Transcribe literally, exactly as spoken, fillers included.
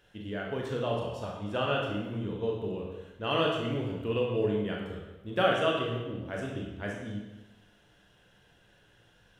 P T I 会测到早上，你知道那题目有够多了，然后那题目很多都模棱两可，你到底是要点五还是零还是一？